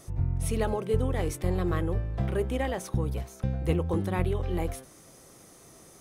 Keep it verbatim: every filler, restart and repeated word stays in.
Si la mordedura está en la mano, retira las joyas. De lo contrario, la ex